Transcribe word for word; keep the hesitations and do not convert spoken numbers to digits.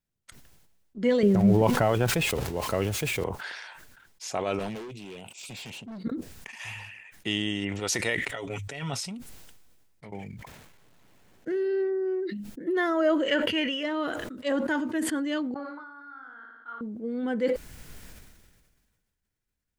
Beleza. Então o local já fechou, o local já fechou. Sabadão, meio-dia. Uhum. E você quer algum tema assim? Ou- Hum, não, eu, eu queria. Eu tava pensando em alguma, alguma